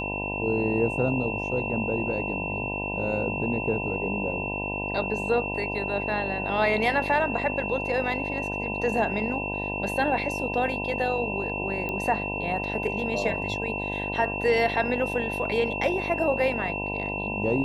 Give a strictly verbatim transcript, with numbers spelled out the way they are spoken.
ويا سلام لو شويه جمبري بقى جنبيه. آه، الدنيا كده تبقى جميله قوي. اه بالظبط كده فعلا. اه يعني انا فعلا بحب البولتي قوي، مع ان في ناس كتير بتزهق منه، بس انا بحسه طري كده و... و... وسهل يعني. هتحط ليه ماشي، اه هتشويه، هتحمله في الف... يعني اي حاجه هو جاي معاك يعني. جاي